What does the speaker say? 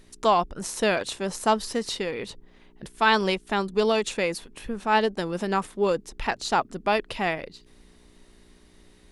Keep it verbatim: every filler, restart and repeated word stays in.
stop and search for a substitute, and finally found willow trees which provided them with enough wood to patch up the boat carriage.